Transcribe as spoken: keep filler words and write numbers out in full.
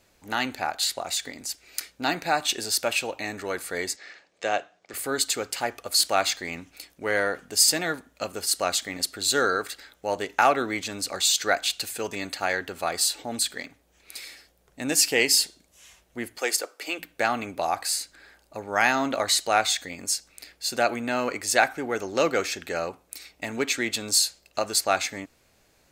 Nine patch splash screens. Nine patch is a special Android phrase that refers to a type of splash screen where the center of the splash screen is preserved while the outer regions are stretched to fill the entire device home screen. In this case, we've placed a pink bounding box around our splash screens so that we know exactly where the logo should go and which regions of the splash screen